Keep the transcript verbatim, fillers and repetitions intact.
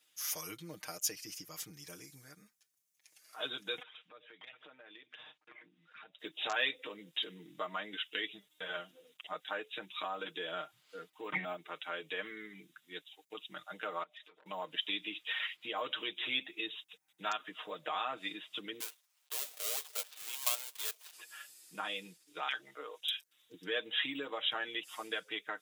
folgen und tatsächlich die Waffen niederlegen werden? Also das, was wir gestern erlebt haben, hat gezeigt und ähm, bei meinen Gesprächen der Parteizentrale der äh, kurdennahen Partei D E M, jetzt vor kurzem in Ankara hat sich das nochmal bestätigt, die Autorität ist nach wie vor da. Sie ist zumindest so groß, dass niemand jetzt Nein sagen wird. Es werden viele wahrscheinlich von der P K